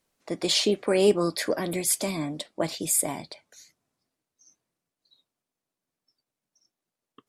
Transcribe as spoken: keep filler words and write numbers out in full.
that the sheep were able to understand what he said.